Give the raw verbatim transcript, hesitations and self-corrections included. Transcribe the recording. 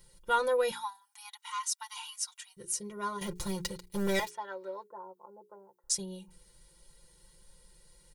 But on their way home, they had to pass by the hazel tree that Cinderella had planted, and there sat a little dove on the branch singing.